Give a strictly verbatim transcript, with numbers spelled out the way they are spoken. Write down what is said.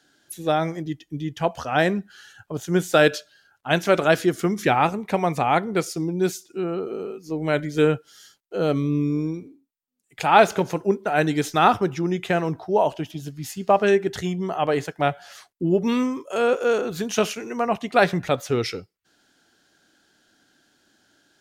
sozusagen in die, in die Top rein. Aber zumindest seit ein, zwei, drei, vier, fünf Jahren kann man sagen, dass zumindest äh, so mal diese ähm, klar, es kommt von unten einiges nach mit Unicorn und Co., auch durch diese V C-Bubble getrieben, aber ich sag mal, oben äh, sind das schon immer noch die gleichen Platzhirsche.